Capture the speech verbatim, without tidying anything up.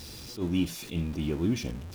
belief in the illusion.